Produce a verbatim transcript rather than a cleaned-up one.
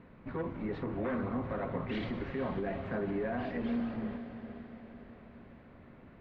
Y eso es bueno, ¿no?, para cualquier institución. La estabilidad en